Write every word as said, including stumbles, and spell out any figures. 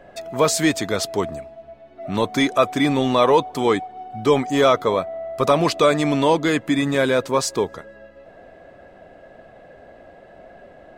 во свете Господнем. Но ты отринул народ твой, дом Иакова, потому что они многое переняли от Востока.